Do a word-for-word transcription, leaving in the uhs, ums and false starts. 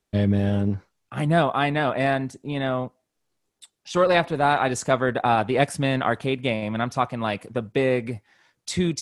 Hey, man. I know, I know. And, you know, shortly after that, I discovered uh, the X-Men arcade game. And I'm talking like the big two